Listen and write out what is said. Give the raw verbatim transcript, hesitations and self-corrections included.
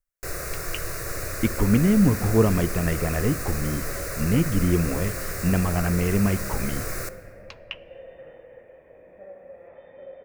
ikumi na ĩmwe kũhũra maita na igana rĩa ikũmi nĩ ngiri ĩmwe na magana merĩ ma ikũmi.